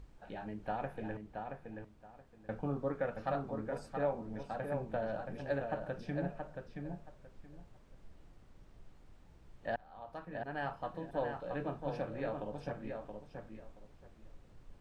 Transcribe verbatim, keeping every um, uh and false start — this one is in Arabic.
يعني انت عارف اللي انت عارف اللي انت عارف اللي يكون البرجر اتحرق من النص كده ومش عارف انت مش قادر حتى تشمه حتى تشمه اعتقد ان انا حطيته تقريبا اتناشر دقيقة او تلتاشر دقيقة او تلتاشر دقيقة